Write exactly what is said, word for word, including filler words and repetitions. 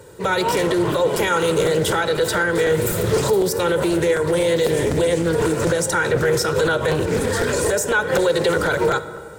Anybody can do vote counting and try to determine who's going to be there when and when would be the best time to bring something up. And that's not the way the Democratic process.